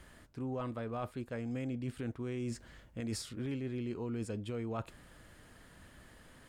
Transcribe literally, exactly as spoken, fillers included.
through One Vibe Africa in many different ways, and it's really, really always a joy working.